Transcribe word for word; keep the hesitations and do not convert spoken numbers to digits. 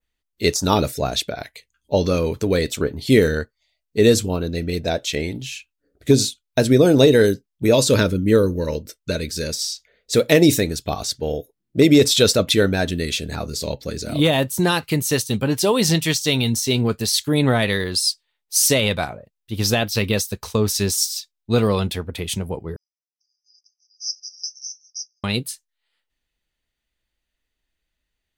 it's not a flashback. Although the way it's written here, it is one, and they made that change. Because as we learn later, we also have a mirror world that exists. So anything is possible. Maybe it's just up to your imagination how this all plays out. Yeah, it's not consistent, but it's always interesting in seeing what the screenwriters say about it, because that's, I guess, the closest literal interpretation of what we're point.